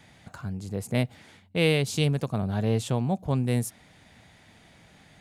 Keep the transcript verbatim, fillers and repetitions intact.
感じですね。えー、シーエム とかのナレーションもコンデンス